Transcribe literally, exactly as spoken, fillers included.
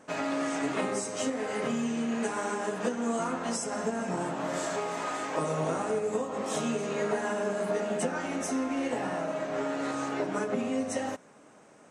Insecurity, I've been locked inside the house. Oh, while you hold the key and I've been dying to get out. It might be a death.